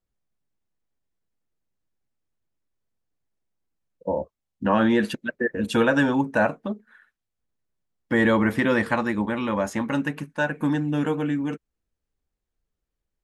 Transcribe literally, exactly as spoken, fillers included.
Oh. No, a mí el chocolate, el chocolate me gusta harto, pero prefiero dejar de comerlo para siempre antes que estar comiendo brócoli.